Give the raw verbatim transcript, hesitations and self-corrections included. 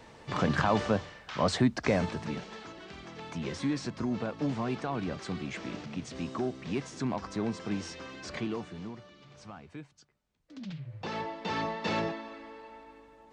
Ihr könnt kaufen, was heute geerntet wird. Die süßen Trauben Uva Italia zum Beispiel gibt es bei Coop jetzt zum Aktionspreis das Kilo für nur zwei fünfzig.